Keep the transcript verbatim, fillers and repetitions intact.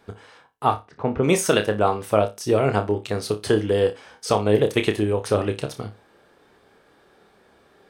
att kompromissa lite ibland för att göra den här boken så tydlig som möjligt, vilket du också har lyckats med.